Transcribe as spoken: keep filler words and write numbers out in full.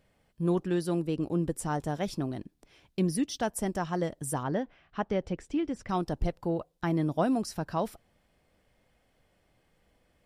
Notlösung wegen unbezahlter Rechnungen. Im Südstadtcenter Halle Saale hat der Textildiscounter Pepco einen Räumungsverkauf